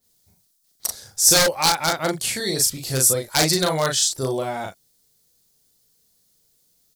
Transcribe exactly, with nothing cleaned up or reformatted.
So I, I I'm curious because like I did not watch the last.